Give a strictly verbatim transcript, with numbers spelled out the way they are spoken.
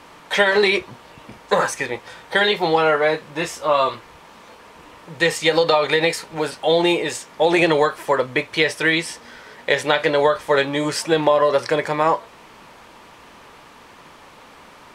Currently, oh, excuse me. Currently, from what I read, this um, this Yellow Dog Linux was only is only gonna work for the big P S threes. It's not gonna work for the new slim model that's gonna come out.